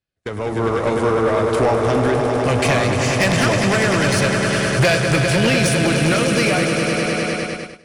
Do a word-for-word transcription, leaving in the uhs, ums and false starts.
Of over over uh, twelve hundred. Okay. And how rare is it that the police would know the